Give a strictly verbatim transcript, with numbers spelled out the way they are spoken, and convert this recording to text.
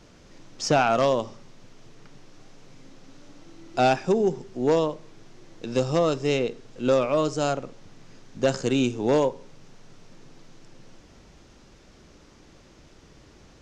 بسعره أحوه و ذهذا لو عذر دخريه و